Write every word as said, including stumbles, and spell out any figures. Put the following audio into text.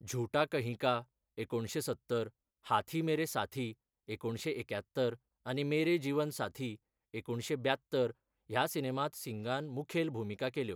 झूटा कहीं का एकुणशें सत्तर, हाथी मेरे साथी एकुणशें एक्यात्तर आनी मेरे जीवन साथी एकुणशें ब्यात्तर ह्या सिनेमांत सिंगान मुखेल भुमिका केल्यो.